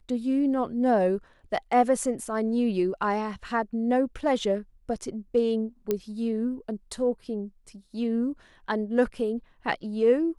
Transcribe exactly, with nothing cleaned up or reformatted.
Do you not know that ever since I knew you, I have had no pleasure but in being with you and talking to you and looking at you?